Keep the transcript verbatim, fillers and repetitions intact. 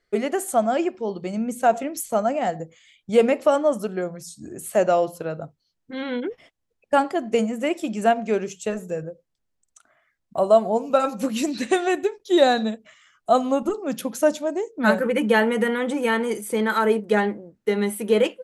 Öyle de sana ayıp oldu. Benim misafirim sana geldi. Yemek falan hazırlıyormuş Seda o sırada. Hı. Kanka Deniz dedi ki Gizem görüşeceğiz dedi. Allah'ım onu ben bugün demedim ki yani. Anladın mı? Çok saçma değil mi? Kanka bir de gelmeden önce yani seni arayıp gel demesi gerek